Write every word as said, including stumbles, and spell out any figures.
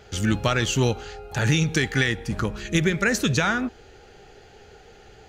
sviluppare il suo talento eclettico e ben presto Jan